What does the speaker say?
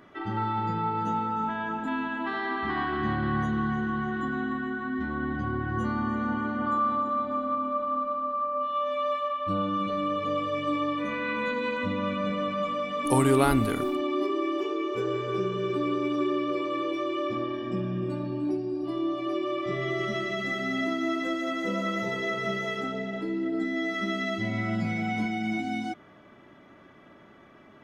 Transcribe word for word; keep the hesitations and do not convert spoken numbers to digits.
Oriolander.